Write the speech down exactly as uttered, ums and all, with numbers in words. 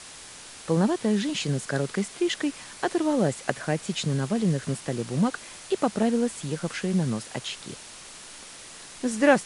Полноватая женщина с короткой стрижкой оторвалась от хаотично наваленных на столе бумаг и поправила съехавшие на нос очки. «Здравствуйте.